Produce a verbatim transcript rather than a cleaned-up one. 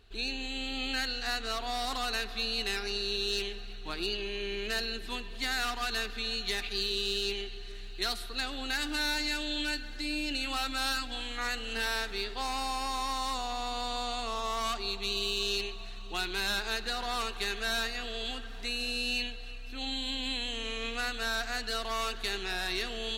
إن الأبرار لفي نعيم وإن الفجار لفي جحيم يصلونها يوم الدين وما هم عنها بغائبين وما أدراك ما يوم الدين ثم ما أدراك ما يوم